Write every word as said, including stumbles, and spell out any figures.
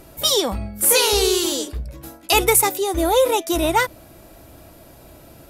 ¡Desafío! ¡Sí! El desafío de hoy requerirá